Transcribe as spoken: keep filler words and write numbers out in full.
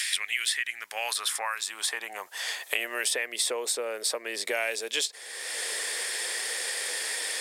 when he was hitting the balls as far as he was hitting them. And you remember Sammy Sosa and some of these guys. I just...